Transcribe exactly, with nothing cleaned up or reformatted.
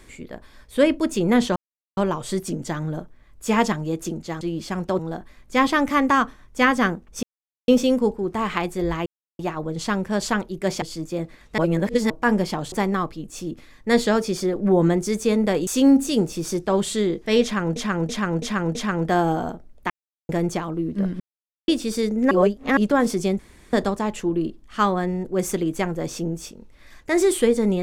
绪的。所以不仅那时候老师紧张了，家长也紧张，以上都了，加上看到家长辛辛苦苦带孩子来雅文上课上一个小时时间，我们的就是半个小时在闹脾气。那时候其实我们之间的心境其实都是非常长长长长的担心跟焦虑的。所以其实有一段时间都在处理浩恩、威斯利这样的心情。但是随着年